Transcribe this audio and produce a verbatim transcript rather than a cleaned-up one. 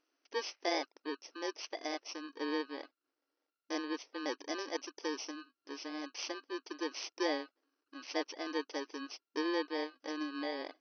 This fact which makes the action illegal, and which permits any education designed simply to give skill in such undertakings illegal anymore.